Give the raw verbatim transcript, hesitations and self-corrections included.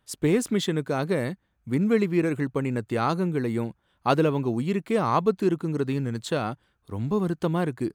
Space மிஷனுக்காக விண்வெளி வீரர்கள் பண்ணின தியாகங்களையும் அதுல அவங்க உயிருக்கே ஆபத்து இருக்குங்கிறதையும் நினைச்சா ரொம்ப வருத்தமா இருக்கு.